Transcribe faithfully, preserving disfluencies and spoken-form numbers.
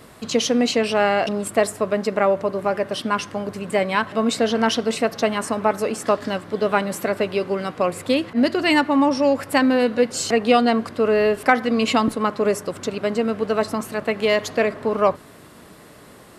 I cieszymy się, że ministerstwo będzie brało pod uwagę też nasz punkt widzenia, bo myślę, że nasze doświadczenia są bardzo istotne w budowaniu strategii ogólnopolskiej. My tutaj na Pomorzu chcemy być regionem, który w każdym miesiącu ma turystów, czyli będziemy budować tą strategię czterech pół roku.